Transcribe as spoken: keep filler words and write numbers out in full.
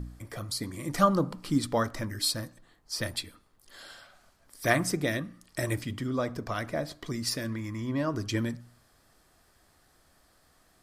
and come see me. And tell them the Keys bartender sent, sent you. Thanks again. And if you do like the podcast, please send me an email, the Jim at